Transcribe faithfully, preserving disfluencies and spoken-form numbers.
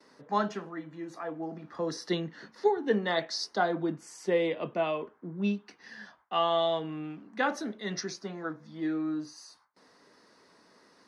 A bunch of reviews I will be posting for the next, I would say, about week. Um, got some interesting reviews.